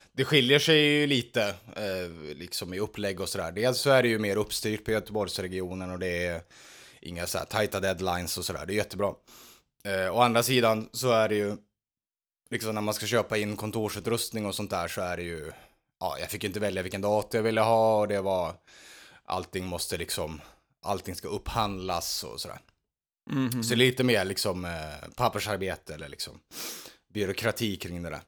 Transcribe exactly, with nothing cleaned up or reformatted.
Det skiljer sig ju lite eh, liksom i upplägg och sådär. Dels så är det ju mer uppstyrt på Göteborgsregionen och det är inga så här tajta deadlines och sådär. Det är jättebra. Eh, å andra sidan så är det ju liksom när man ska köpa in kontorsutrustning och sånt där så är det ju, ja, jag fick inte välja vilken dator jag ville ha och det var, allting måste liksom, allting ska upphandlas och sådär. Mm-hmm. Så lite mer liksom eh, pappersarbete eller liksom byråkrati kring det där.